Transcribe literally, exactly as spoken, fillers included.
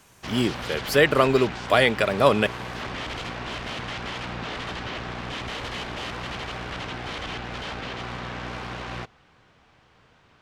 ఈ వెబ్సైట్ రంగులు భయంకరంగా ఉన్నాయి.